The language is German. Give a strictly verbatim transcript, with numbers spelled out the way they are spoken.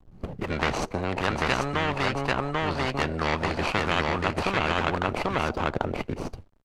Westen grenzt an Norwegen, der an Norwegen in norwegischer Lage und am Polartag anschließt.